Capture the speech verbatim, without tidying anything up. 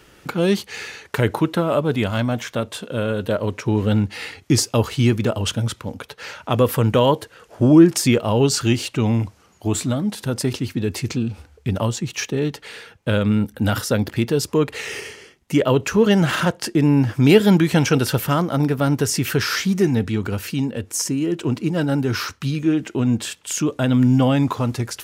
Kalkutta, aber die Heimatstadt äh, der Autorin, ist auch hier wieder Ausgangspunkt. Aber von dort holt sie aus Richtung Russland, tatsächlich wie der Titel in Aussicht stellt, ähm, nach Sankt Petersburg. Die Autorin hat in mehreren Büchern schon das Verfahren angewandt, dass sie verschiedene Biografien erzählt und ineinander spiegelt und zu einem neuen Kontext